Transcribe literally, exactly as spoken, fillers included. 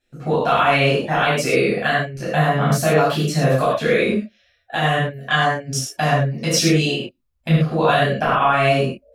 support that I that I do, and um, I'm so lucky to have got through. Um, and um, it's really important that I